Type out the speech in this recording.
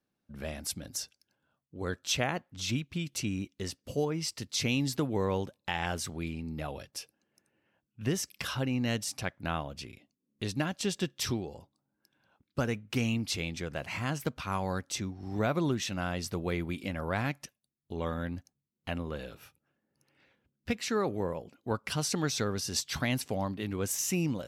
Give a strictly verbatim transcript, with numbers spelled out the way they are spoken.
advancements, where ChatGPT is poised to change the world as we know it. This cutting-edge technology is not just a tool, but a game changer that has the power to revolutionize the way we interact, learn, and live. Picture a world where customer service is transformed into a seamless,